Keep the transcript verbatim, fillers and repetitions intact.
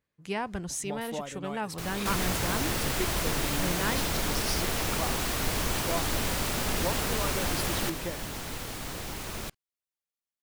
פגיעה בנושאים האלה שקשורים לעבודה עם בני אדם, בעיניי. What can I notice this weekend?